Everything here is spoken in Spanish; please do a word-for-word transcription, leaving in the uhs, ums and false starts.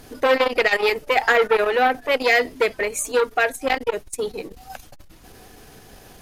con el gradiente alveolo-arterial de presión parcial de oxígeno.